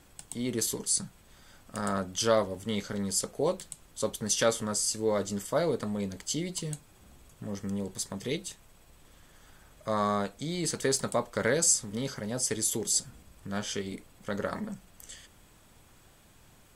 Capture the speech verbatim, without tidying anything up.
и ресурсы. Java, в ней хранится код. Собственно, сейчас у нас всего один файл, это main activity. Можно на него посмотреть. И, соответственно, папка res, в ней хранятся ресурсы нашей программы.